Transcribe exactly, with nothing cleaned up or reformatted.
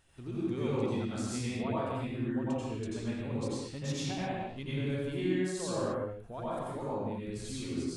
The little girl didn't understand why the kangaroo wanted her to make noise, and she had, in her fear and sorrow, quite forgotten their pursuers.